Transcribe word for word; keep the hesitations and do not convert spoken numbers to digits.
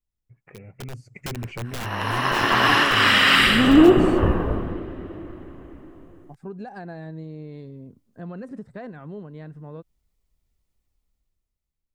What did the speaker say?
في ناس كتير بتشجع ليفربول وكده. المفروض لا، انا يعني، هو الناس بتتخانق عموما يعني في الموضوع ده.